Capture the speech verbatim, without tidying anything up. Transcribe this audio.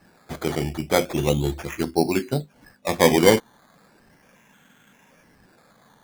que les entitats i l'administració pública afavoreix